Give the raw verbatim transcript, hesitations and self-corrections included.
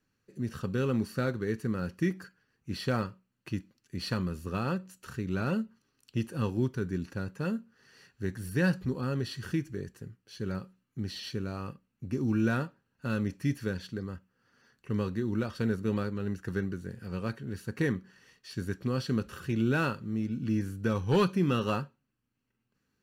מתחבר למושג בעצם העתיק, אישה, אישה מזרעת, תחילה, התערותא דלתתא, וזה התנועה המשיחית בעצם, של, ה, של הגאולה האמיתית והשלמה. כלומר, גאולה, עכשיו אני אסביר מה, מה אני מתכוון בזה, אבל רק לסכם, שזו תנועה שמתחילה מלהזדהות עם הרע,